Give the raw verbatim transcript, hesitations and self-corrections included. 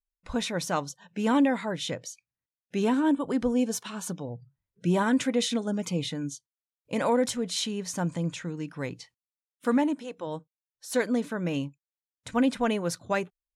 push ourselves beyond our hardships, beyond what we believe is possible, beyond traditional limitations, in order to achieve something truly great. For many people, certainly for me, twenty twenty was quite